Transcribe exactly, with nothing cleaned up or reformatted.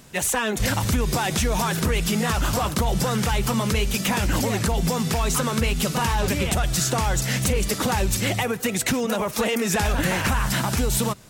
The sound, I feel bad, your heart's breaking out. Well, I've got one life, I'ma make it count. Only got one voice, I'ma make it loud. I can touch the stars, taste the clouds. Everything's cool, now our flame is out. Ha, I feel so